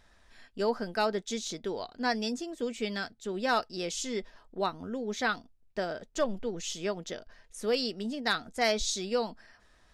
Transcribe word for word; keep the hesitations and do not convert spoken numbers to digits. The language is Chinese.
有很高的支持度哦。那年轻族群呢，主要也是网络上的重度使用者，所以民进党在使用